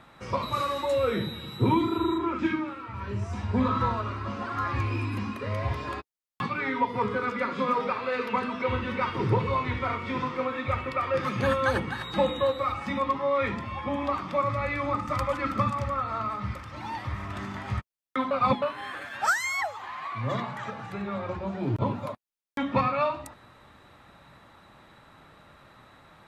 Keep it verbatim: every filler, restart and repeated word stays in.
Para no boi, pula fora. Abriu a porteira, viajou, é o Galego, vai no cama de gato, rodou ali pertinho no cama de gato, o Galego, João, voltou pra cima do boi, pula fora daí, uma salva de palmas. Nossa Senhora, vamos, vamos.